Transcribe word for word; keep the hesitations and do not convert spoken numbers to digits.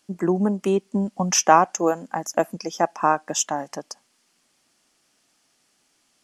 Blumenbeeten und Statuen als öffentlicher Park gestaltet.